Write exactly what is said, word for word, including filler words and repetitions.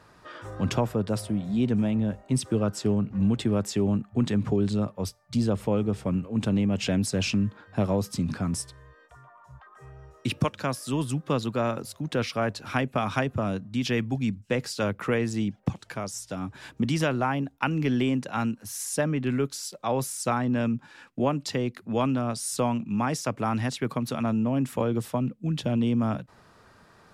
und hoffe, dass du jede Menge Inspiration, Motivation und Impulse aus dieser Folge von Unternehmer Jam Session herausziehen kannst. Ich podcast so super, sogar Scooter schreit Hyper, Hyper, D J Boogie Baxter, Crazy Podcaster. Mit dieser Line angelehnt an Sammy Deluxe aus seinem One-Take-Wonder-Song Meisterplan. Herzlich willkommen zu einer neuen Folge von Unternehmer